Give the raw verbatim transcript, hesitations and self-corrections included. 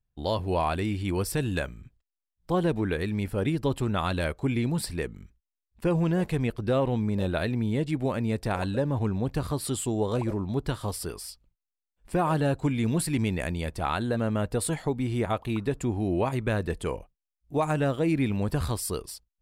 الله عليه وسلم: طلب العلم فريضة على كل مسلم، فهناك مقدار من العلم يجب أن يتعلمه المتخصص وغير المتخصص، فعلى كل مسلم أن يتعلم ما تصح به عقيدته وعبادته، وعلى غير المتخصص